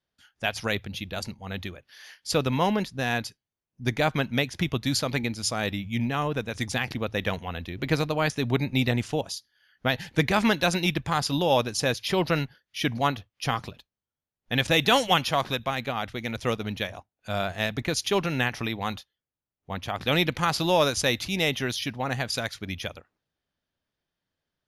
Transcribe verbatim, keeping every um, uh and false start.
That's rape, and she doesn't want to do it. So the moment that the government makes people do something in society, you know that that's exactly what they don't want to do, because otherwise they wouldn't need any force, right? The government doesn't need to pass a law that says children should want chocolate. And if they don't want chocolate, by God, we're going to throw them in jail, uh, because children naturally want, want chocolate. They don't need to pass a law that say teenagers should want to have sex with each other.